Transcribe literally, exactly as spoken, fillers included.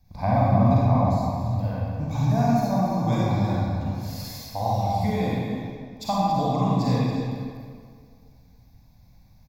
다양한 문화들이 나오고 있습니다. 네. 반대하는 사람들은 왜 반대하는 거죠? 아, 이게 참 뭐 물론 이제